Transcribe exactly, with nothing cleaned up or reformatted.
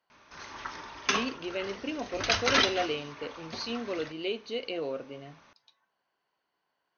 Lì divenne il primo portatore della lente, un simbolo di legge e ordine.